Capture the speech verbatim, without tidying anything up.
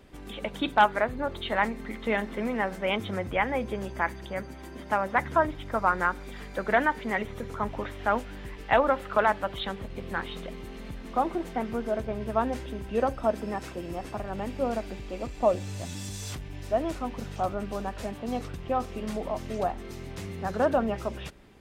Ich ekipa wraz z nauczycielami pilnującymi nas zajęcia medialne i dziennikarskie została zakwalifikowana do grona finalistów konkursu Euroscola dwa tysiące piętnaście. Konkurs ten był zorganizowany przez Biuro Koordynacyjne Parlamentu Europejskiego w Polsce. Zadaniem konkursowym było nakręcenie krótkiego filmu o U E. Nagrodą, jaką